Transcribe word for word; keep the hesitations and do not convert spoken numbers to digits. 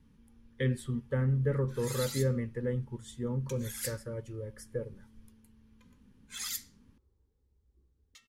El sultán derrotó rápidamente la incursión con escasa ayuda externa.